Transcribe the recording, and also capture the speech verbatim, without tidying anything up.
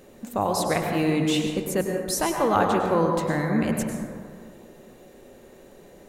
false refuge. It's a psychological term. It's